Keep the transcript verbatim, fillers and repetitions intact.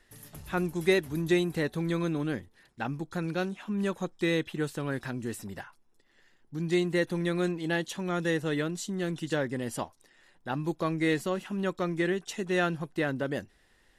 한국의 문재인 대통령은 오늘 남북한 간 협력 확대의 필요성을 강조했습니다. 문재인 대통령은 이날 청와대에서 연 신년 기자회견에서 남북 관계에서 협력 관계를 최대한 확대한다면